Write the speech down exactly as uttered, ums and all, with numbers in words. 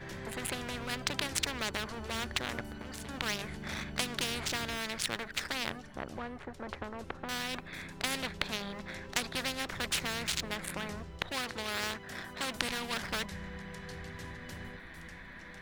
As if Amy leant against her mother, who locked her in a close embrace and gazed on her in a sort of trance, at once of maternal pride and of pain, at giving up her cherished nestling. Poor Laura, how bitter were her